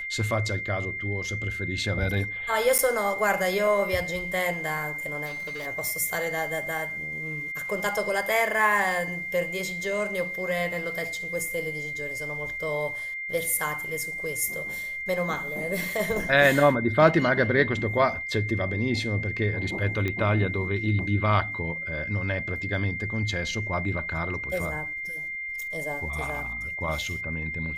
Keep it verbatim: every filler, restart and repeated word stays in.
se faccia il caso tuo, se preferisci avere... No, io sono, guarda, io viaggio in tenda, anche non è un problema, posso stare da, da, da, a contatto con la terra per dieci giorni oppure nell'hotel cinque stelle dieci giorni, sono molto versatile su questo, meno male. Eh no, ma difatti, ma anche perché questo qua cioè, ti va benissimo, perché rispetto all'Italia dove il bivacco eh, non è praticamente concesso, qua bivaccare lo puoi fare. Esatto, esatto, Qua, esatto. qua assolutamente molto